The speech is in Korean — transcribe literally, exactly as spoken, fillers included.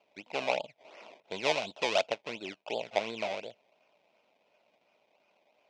있고 뭐 되게 많죠. 야탁동도 있고 동이마을에.